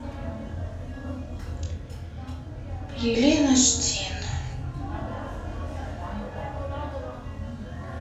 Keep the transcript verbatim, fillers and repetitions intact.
елена штин